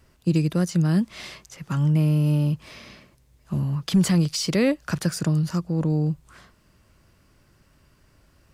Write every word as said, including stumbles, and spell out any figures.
일이기도 하지만 제 막내 어, 김창익 씨를 갑작스러운 사고로